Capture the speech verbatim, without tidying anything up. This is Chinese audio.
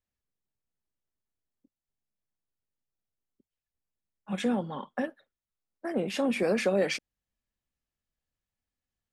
哦，这样吗？哎，那你上学的时候也是